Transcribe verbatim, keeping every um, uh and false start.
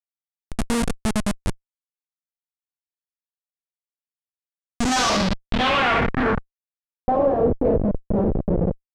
Não, não é o